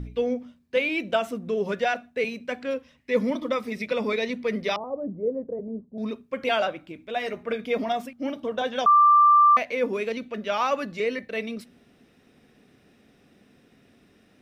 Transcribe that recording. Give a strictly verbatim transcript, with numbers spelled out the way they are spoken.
ਤੋਂ तेई दस दो हज़ार तेई तक ते हुण तुहाडा फिजिकल होएगा जी Punjab jail training school Patiala विखे। पहला रोपड़ विखे होना सी, हुण तुहाडा जिहड़ा है ये होएगा जी पंजाब जेल ट्रेनिंग